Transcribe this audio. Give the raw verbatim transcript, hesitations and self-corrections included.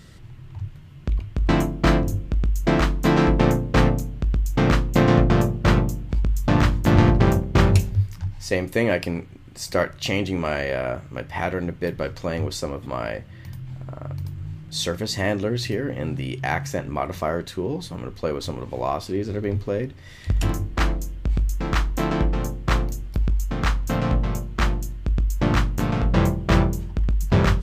Same thing, I can start changing my uh, my pattern a bit by playing with some of my uh, surface handlers here in the accent modifier tool. So I'm going to play with some of the velocities that are being played.